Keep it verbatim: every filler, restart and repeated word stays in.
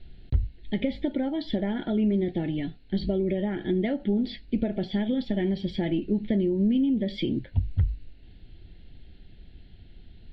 Aquesta prova serà eliminatòria. Es valorarà en deu punts i per passar-la serà necessari obtenir un mínim de cinc.